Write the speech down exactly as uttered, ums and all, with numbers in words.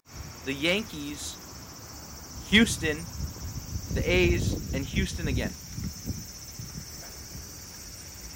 the Yankees, Houston, the A's, and Houston again.